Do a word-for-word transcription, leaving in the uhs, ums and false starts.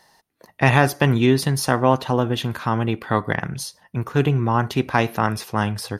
It has been used in several television comedy programs, including Monty Python's Flying Circus.